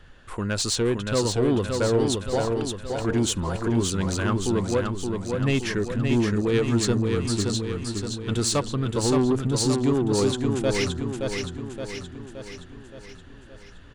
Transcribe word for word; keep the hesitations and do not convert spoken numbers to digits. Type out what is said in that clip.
For necessary to tell the whole of Barrel's plot, to produce Michael as an example of what nature can do in the way of resemblances, and to supplement the whole with Missus Gilroy's confession.